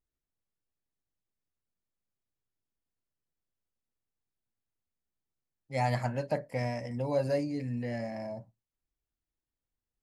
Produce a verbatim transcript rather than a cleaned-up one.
يعني حضرتك آه، اللي هو زي ال-